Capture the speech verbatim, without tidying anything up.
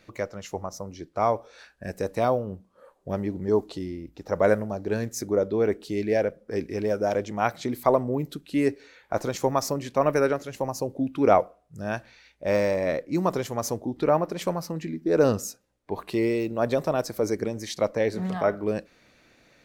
que é a transformação digital. É, tem até um, um amigo meu que, que trabalha numa grande seguradora, que ele, era, ele é da área de marketing, ele fala muito que a transformação digital, na verdade, é uma transformação cultural, né? É, e uma transformação cultural é uma transformação de liderança, porque não adianta nada você fazer grandes estratégias, implantar